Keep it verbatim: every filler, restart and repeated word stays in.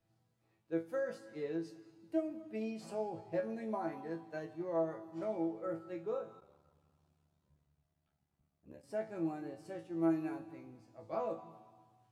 The first is, don't be so heavenly minded that you are no earthly good. And the second one is, set your mind on things above,